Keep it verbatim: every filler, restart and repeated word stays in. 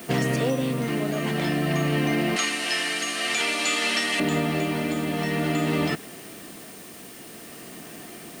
精霊の物語。